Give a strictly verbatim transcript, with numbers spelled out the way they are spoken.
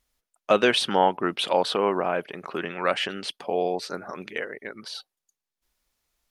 Other small groups also arrived including Russians, Poles and Hungarians.